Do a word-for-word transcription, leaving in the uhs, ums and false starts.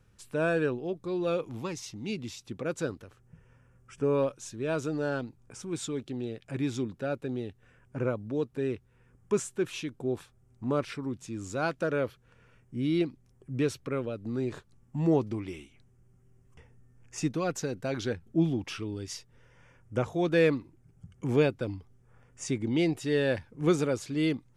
ставил около восемьдесят процентов, что связано с высокими результатами работы поставщиков маршрутизаторов и беспроводных модулей. Ситуация также улучшилась. Доходы в этом сегменте возросли